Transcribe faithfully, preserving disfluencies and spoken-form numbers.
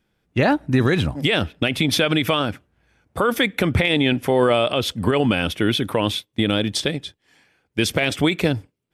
Yeah, the original. Yeah, nineteen seventy-five. Perfect companion for uh, us grill masters across the United States. This past weekend,